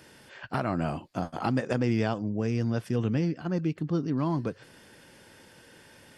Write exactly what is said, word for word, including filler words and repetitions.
I don't know. Uh, I may, I may be out and way in left field, and maybe I may be completely wrong, but